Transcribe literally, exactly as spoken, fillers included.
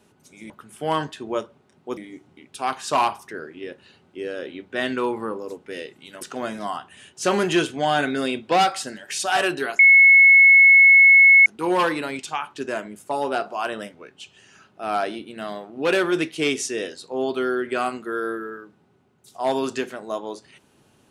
you conform to what what you, you talk softer. You you you bend over a little bit. You know what's going on. Someone just won a million bucks and they're excited. They're at the door. You know, you talk to them. You follow that body language. Uh, you, you know, whatever the case is, older, younger, all those different levels.